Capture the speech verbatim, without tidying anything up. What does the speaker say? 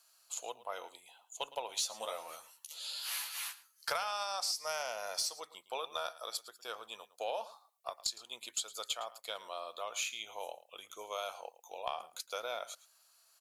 Fotbajoví, fotbaloví samurajové. Krásné sobotní poledne, respektive hodinu po a tři hodinky před začátkem dalšího ligového kola, které